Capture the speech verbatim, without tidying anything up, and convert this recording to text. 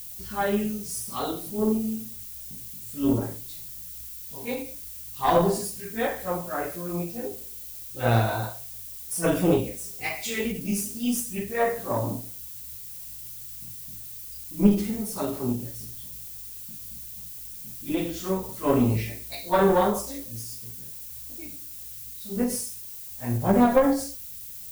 thiazolfonil fluoride. Okay, how this is prepared from trifluoromethyl uh, sulfonic acid. Actually, this is prepared from methane sulfonic acid. Electrofluorination. One one step. This is prepared. Okay, so this and what happens?